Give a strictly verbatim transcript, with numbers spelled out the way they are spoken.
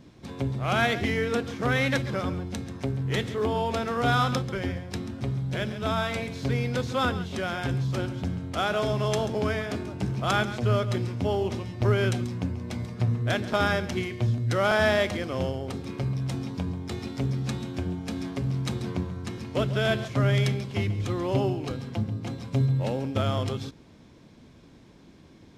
I hear the train a-comin', it's rollin' around the bend, and I ain't seen the sunshine since I don't know when. I'm stuck in Folsom Prison, and time keeps dragging on. But that train keeps rolling on down to